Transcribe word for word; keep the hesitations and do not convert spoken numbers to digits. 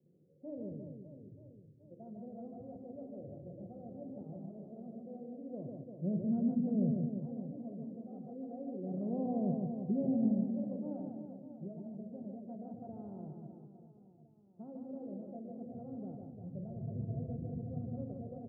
Kelly, que estaba metiendo el balón ahí hacia Jose, que se fue a la defensa, vamos a ver si el balón se queda dividido. Eh, finalmente, algo mismo, que intentaba salir de ahí, le robó bien Miguel Guzmán, dio las intenciones, deja atrás para Javi Morales, no está abierto hacia la banda, intentando salir por ahí del Deportivo Lanzarote, qué buena